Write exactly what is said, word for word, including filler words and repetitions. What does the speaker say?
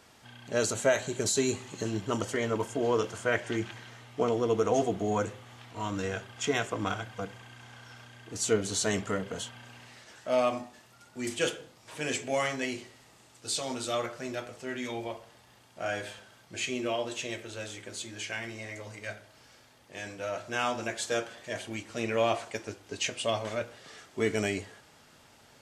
As the fact you can see in number three and number four that the factory went a little bit overboard on their chamfer mark, but it serves the same purpose. Um, we've just finished boring the, the cylinders out. I cleaned up at thirty over. I've machined all the chamfers, as you can see the shiny angle here. And uh, now the next step, after we clean it off, get the, the chips off of it, we're going to